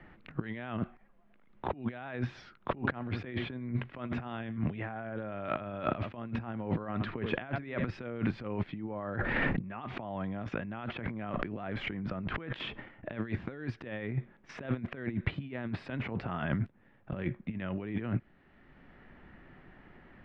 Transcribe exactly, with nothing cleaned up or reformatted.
Ring out. Cool guys, cool conversation, fun time. We had a, a fun time over on Twitch after the episode, so if you are not following us and not checking out the live streams on Twitch, every Thursday, seven thirty p.m. Central Time, like, you know, what are you doing?